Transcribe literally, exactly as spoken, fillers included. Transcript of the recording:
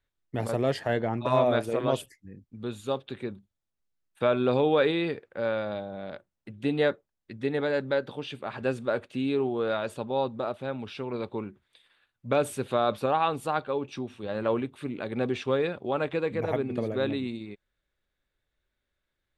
ما ما يحصلهاش حاجة، اه ما عندها زي يحصلهاش. مصل يعني. بالظبط كده. فاللي هو ايه آه الدنيا الدنيا بدأت بقى تخش في احداث بقى كتير وعصابات بقى فاهم والشغل ده كله. بس فبصراحة انصحك قوي تشوفه يعني لو ليك في الاجنبي شوية، وانا كده كده بحب طب بالنسبة الأجنبي. لي